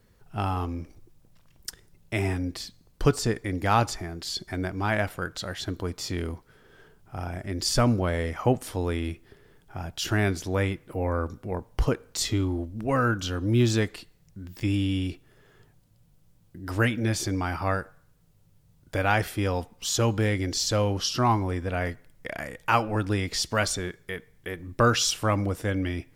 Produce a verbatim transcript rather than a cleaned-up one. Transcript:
um, and puts it in God's hands, and that my efforts are simply to, uh, in some way, hopefully, uh, translate or or put to words or music the greatness in my heart that I feel so big and so strongly that I, I outwardly express it. It it bursts from within me.